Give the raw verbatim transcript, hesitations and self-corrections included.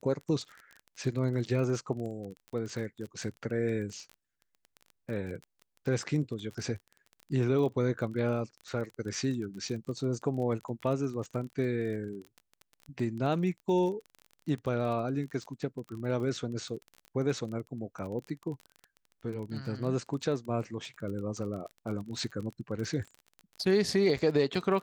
cuerpos, sino en el jazz es como, puede ser, yo que sé, tres, eh, tres quintos, yo que sé. Y luego puede cambiar a usar tresillos, decía. Entonces es como el compás es bastante dinámico y para alguien que escucha por primera vez suena eso, puede sonar como caótico, pero mientras más Ujú. escuchas, más lógica le das a la, a la música, ¿no te parece? Sí, sí, es que de hecho creo